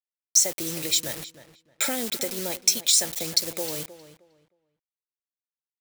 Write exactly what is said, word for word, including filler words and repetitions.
said the Englishman, proud that he might teach something to the boy.